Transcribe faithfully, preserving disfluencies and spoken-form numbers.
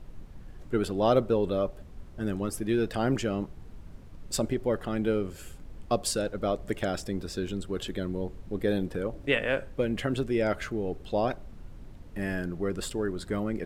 But it was a lot of build-up, and then once they do the time jump, some people are kind of upset about the casting decisions, which again we'll we'll get into. Yeah, yeah. But in terms of the actual plot and where the story was going, it